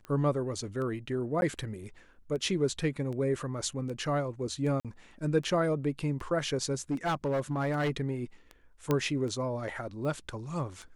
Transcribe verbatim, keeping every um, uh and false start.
Her mother was a very dear wife to me, but she was taken away from us when the child was young, and the child became precious as the apple of my eye to me, for she was all I had left to love.